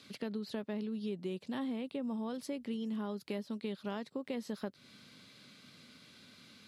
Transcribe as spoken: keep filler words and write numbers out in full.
इसका दूसरा पहलू ये देखना है कि माहौल से ग्रीन हाउस गैसों के अखराज को कैसे खत्म